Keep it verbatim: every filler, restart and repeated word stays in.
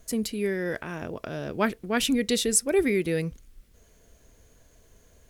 to your uh, uh, wash, washing your dishes, whatever you're doing.